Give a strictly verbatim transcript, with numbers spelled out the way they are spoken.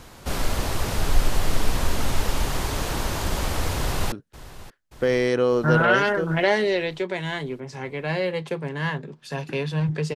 Pero de Ah, resto, no era de derecho penal, yo pensaba que era de derecho penal. O sea, que eso es especial.